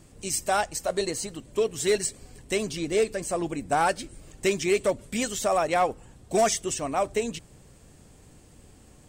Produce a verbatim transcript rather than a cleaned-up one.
está estabelecido, todos eles têm direito à insalubridade, têm direito ao piso salarial constitucional, têm